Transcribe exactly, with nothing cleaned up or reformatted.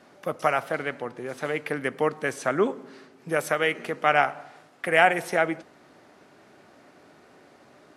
Pues para hacer deporte. Ya sabéis que el deporte es salud, ya sabéis que para crear ese hábito